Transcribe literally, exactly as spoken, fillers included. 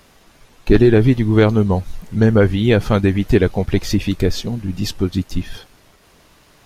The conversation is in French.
Quel est l'avis du Gouvernement ? Même avis, afin d'éviter la complexification du dispositif.